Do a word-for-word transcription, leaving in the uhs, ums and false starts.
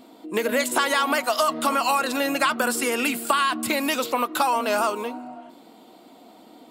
Nigga, next time y'all make an upcoming artist, nigga, I better see at least five, ten niggas from the car on that hoe, nigga.